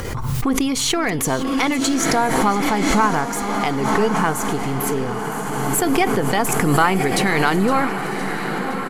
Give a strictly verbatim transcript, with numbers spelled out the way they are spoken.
with the assurance of Energy Star qualified products and the Good Housekeeping seal. So get the best combined return on your